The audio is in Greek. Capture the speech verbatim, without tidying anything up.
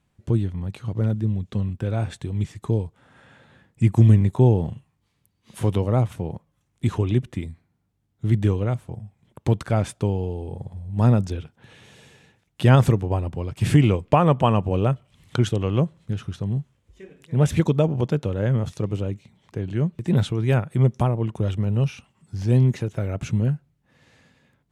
απόγευμα και έχω απέναντι μου τον τεράστιο, μυθικό, οικουμενικό φωτογράφο, ηχολήπτη, βιντεογράφο, podcast manager και άνθρωπο πάνω απ' όλα και φίλο πάνω πάνω απ' όλα, Χρήστο Λόλο. Γεια σου Χρήστο μου. Χαίρετε. Είμαστε πιο κοντά από ποτέ τώρα, ε, με αυτό το τραπεζάκι. Τέλειο. Και τι να σου πω, είμαι πάρα πολύ κουρασμένος. Δεν ήξερα τι θα γράψουμε.